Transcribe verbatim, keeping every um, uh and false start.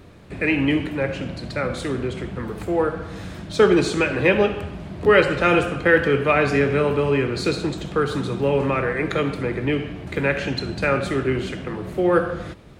any new connections to Town Sewer District Number four, serving the Someton Hamlet. Whereas the town is prepared to advise the availability of assistance to persons of low and moderate income to make a new connection to the Town Sewer District Number four.